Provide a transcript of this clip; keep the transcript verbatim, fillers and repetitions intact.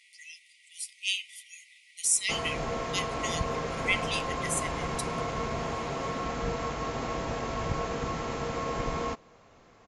was named for the sender but not apparently a descendant.